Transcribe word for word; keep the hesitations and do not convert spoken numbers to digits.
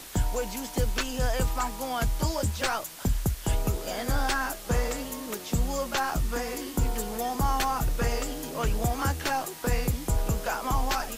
Would you still be here if I'm going through a drought? You in a hot, babe. What you about, babe? You just want my heart, babe. Or you want my clout, babe. You got my heart.